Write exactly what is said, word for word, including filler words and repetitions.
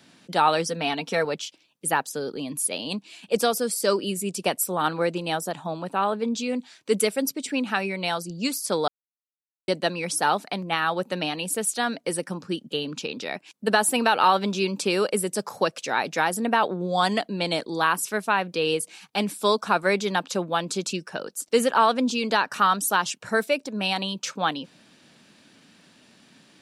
dollars a manicure, which is absolutely insane. It's also so easy to get salon-worthy nails at home with Olive and June. The difference between how your nails used to look, did them yourself, and now with the Mani system is a complete game changer. The best thing about Olive and June too is it's a quick dry. Dries in about one minute, lasts for five days, and full coverage in up to one to two coats. Visit olive and june dot com slash perfect mani twenty.